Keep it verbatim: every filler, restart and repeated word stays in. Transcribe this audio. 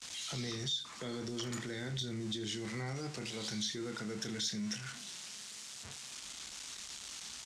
A més, paga dos empleats a mitja jornada per l'atenció de cada telecentre.